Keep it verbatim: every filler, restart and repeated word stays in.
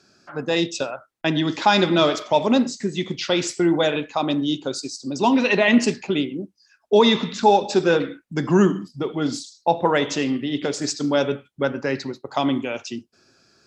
the data and you would kind of know its provenance because you could trace through where it had come in the ecosystem. As long as it had entered clean, or you could talk to the, the group that was operating the ecosystem where the, where the data was becoming dirty.